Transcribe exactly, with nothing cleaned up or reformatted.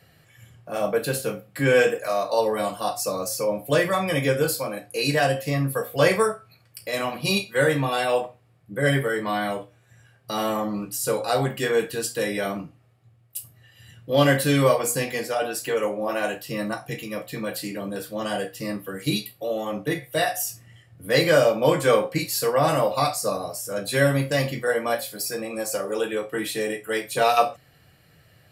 Uh, but just a good uh, all-around hot sauce. So on flavor, I'm going to give this one an eight out of ten for flavor. And on heat, very mild, very, very mild. Um, so I would give it just a um, one or two. I was thinking, so I'll just give it a one out of ten. Not picking up too much heat on this. one out of ten for heat on Big Fats Vega Mojo Peach Serrano hot sauce. Uh, Jeremy, thank you very much for sending this. I really do appreciate it. Great job.